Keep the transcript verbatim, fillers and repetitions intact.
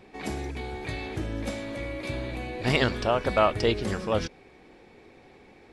Man, talk about taking your flush.